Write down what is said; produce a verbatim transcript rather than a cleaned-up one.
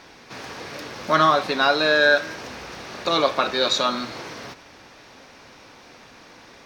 Bueno, al final eh, todos los partidos son